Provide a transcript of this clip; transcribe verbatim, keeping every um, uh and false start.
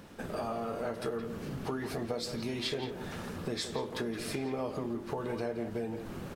Uh, after a brief investigation, they spoke to a female who reported having been